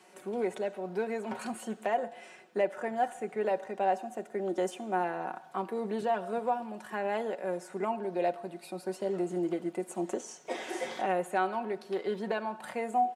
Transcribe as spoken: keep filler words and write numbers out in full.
tout, et cela pour deux raisons principales. La première, c'est que la préparation de cette communication m'a un peu obligée à revoir mon travail euh, sous l'angle de la production sociale des inégalités de santé. Euh, c'est un angle qui est évidemment présent